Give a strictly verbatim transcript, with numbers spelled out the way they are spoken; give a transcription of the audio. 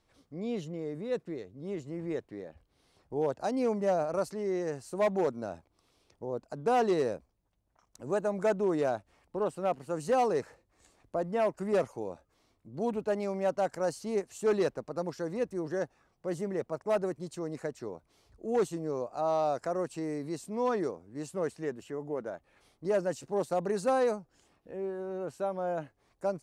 нижние ветви, нижние ветви, вот, они у меня росли свободно. Вот. Далее, в этом году я просто-напросто взял их, поднял кверху. Будут они у меня так расти все лето, потому что ветви уже по земле, подкладывать ничего не хочу. Осенью, а, короче, весною, весной следующего года, я, значит, просто обрезаю э, самое, кон,